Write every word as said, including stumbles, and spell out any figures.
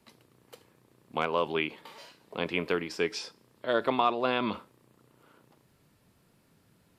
my lovely nineteen thirty-six Erica Model M.